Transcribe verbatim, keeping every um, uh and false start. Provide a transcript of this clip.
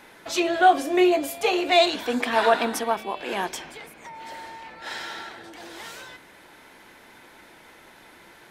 She loves me and Stevie. I think I want him to have what we had.